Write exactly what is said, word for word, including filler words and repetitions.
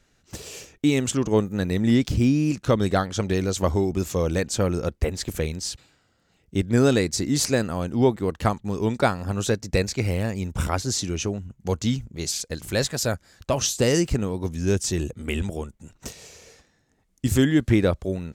E M-slutrunden er nemlig ikke helt kommet i gang, som det ellers var håbet for landsholdet og danske fans. Et nederlag til Island og en uafgjort kamp mod Ungarn har nu sat de danske herrer i en presset situation, hvor de, hvis alt flasker sig, dog stadig kan nå at gå videre til mellemrunden. Ifølge Peter Brun